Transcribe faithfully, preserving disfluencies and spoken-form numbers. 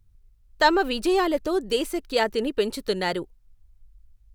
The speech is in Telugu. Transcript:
తమ విజయాలతో దేశ ఖ్యాతిని పెంచుతున్నారు.